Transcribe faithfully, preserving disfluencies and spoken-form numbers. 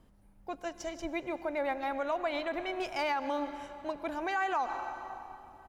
กูจะใช้ชีวิตอยู่คนเดียวยังไงบนโลกใบนี้โดยที่ไม่มีแอร์มึงมึงกูทำไม่ได้หรอก